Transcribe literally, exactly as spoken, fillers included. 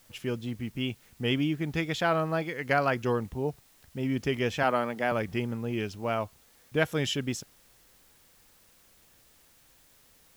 field G P P. Maybe you can take a shot on like a guy like Jordan Poole. Maybe you take a shot on a guy like Damon Lee as well. Definitely should be